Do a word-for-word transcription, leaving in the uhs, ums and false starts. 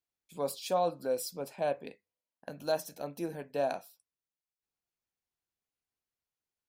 She was childless but happy, and lasted until her death.